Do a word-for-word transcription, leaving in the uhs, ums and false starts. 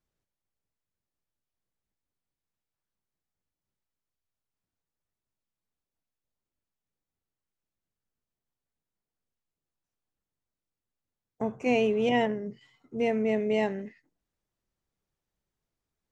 Ok, bien, bien, bien, bien.